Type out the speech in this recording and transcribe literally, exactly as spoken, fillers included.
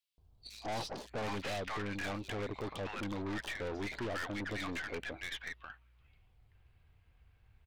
Austin started out doing one political cartoon a week for a weekly alternative newspaper.